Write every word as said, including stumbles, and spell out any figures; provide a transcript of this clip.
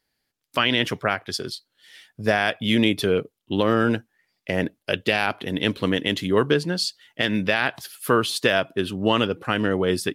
financial practices that you need to learn and adapt and implement into your business. And that first step is one of the primary ways that